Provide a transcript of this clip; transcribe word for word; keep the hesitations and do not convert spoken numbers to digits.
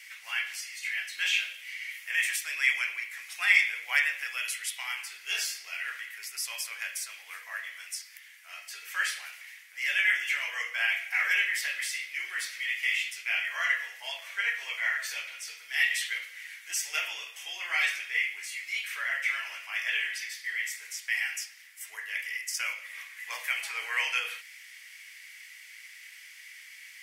Lyme disease transmission. And interestingly, when we complained that why didn't they let us respond to this letter, because this also had similar arguments uh, to the first one, the editor of the journal wrote back, our editors had received numerous communications about your article, all critical of our acceptance of the manuscript. This level of polarized debate was unique for our journal and my editor's experience that spans four decades. So, welcome to the world of